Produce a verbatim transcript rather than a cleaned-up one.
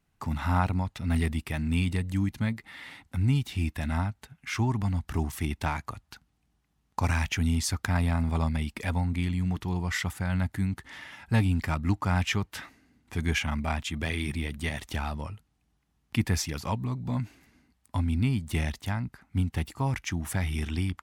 kon hármat, a negyediken négyet gyújt meg, négy héten át sorban a prófétákat. Karácsony éjszakáján valamelyik evangéliumot olvassa fel nekünk, leginkább Lukácsot, Fögösán bácsi beéri egy gyertyával. Kiteszi az ablakba, ami négy gyertyánk, mint egy karcsú fehér lép